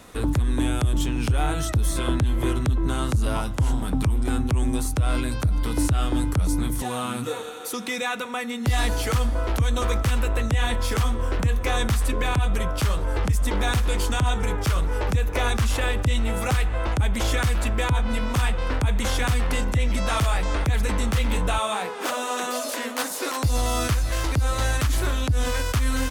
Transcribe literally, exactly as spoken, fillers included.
Только мне очень жаль, что все не вернуть назад. Мы друг для друга стали, как тот самый красный флаг. Суки рядом, они ни о чем. Твой новый кент это ни о чем. Детка, я без тебя обречен. Без тебя точно обречен. Детка, обещаю тебе не врать. Обещаю тебя обнимать. Обещаю тебе деньги давать. Каждый день деньги давай.